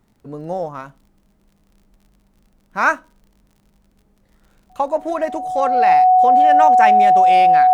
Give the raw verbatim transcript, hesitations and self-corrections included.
มึงโง่ฮะฮะเขาก็พูดได้ทุกคนแหละคนที่จะนอกใจเมียตัวเองอ่ะ